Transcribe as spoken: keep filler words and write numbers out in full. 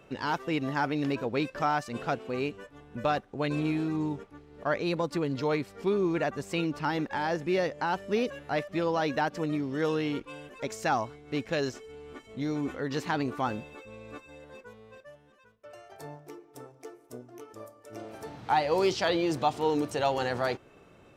an athlete and having to make a weight class and cut weight. But when you are able to enjoy food at the same time as be an athlete, I feel like that's when you really excel, because you are just having fun. I always try to use buffalo mozzarella whenever I